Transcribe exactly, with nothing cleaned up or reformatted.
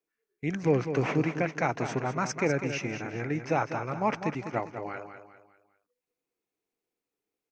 Il volto fu ricalcato sulla maschera di cera realizzata alla morte di Cromwell.